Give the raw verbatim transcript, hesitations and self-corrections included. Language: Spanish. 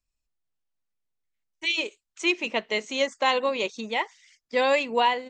Sí, sí, fíjate, sí está algo viejilla. Yo igual